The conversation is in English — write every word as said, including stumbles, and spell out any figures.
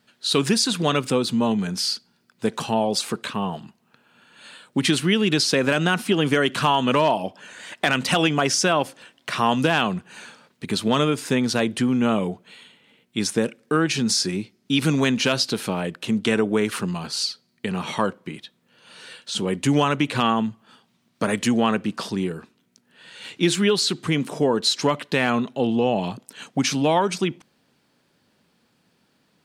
So this is one of those moments that calls for calm, which is really to say that I'm not feeling very calm at all, and I'm telling myself, calm down, because one of the things I do know is that urgency, even when justified, can get away from us in a heartbeat. So I do want to be calm, but I do want to be clear. Israel's Supreme Court struck down a law which largely